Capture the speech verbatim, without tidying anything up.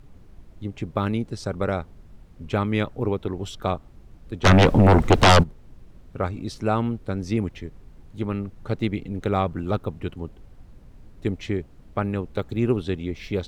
یِم چھِ بانی تہٕ سربراہ جامعہ عروۃ الوثقی تہٕ جامعہ ام الکتاب راہ اسلام تنظیمہٕ چھِ یِمن خطیب انقلاب لقب دِیُتمُت تِم چھِ پننٮ۪و تقریرو ذریعہٕ شیعہ